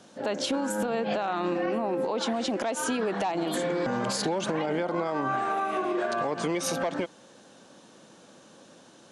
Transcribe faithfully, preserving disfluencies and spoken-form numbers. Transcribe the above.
Это чувство, это ну, очень-очень красивый танец. Сложно, наверное, вот вместе с партнером.